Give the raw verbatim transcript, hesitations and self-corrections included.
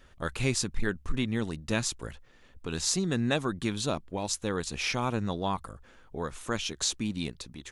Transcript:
Our case appeared pretty nearly desperate, but a seaman never gives up whilst there is a shot in the locker or a fresh expedient to be tried.